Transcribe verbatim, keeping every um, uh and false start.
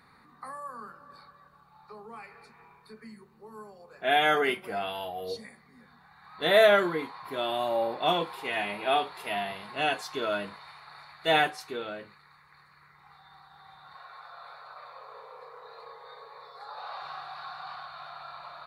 earned the right to be world. There we go. Champion. There we go. Okay, okay. That's good. That's good.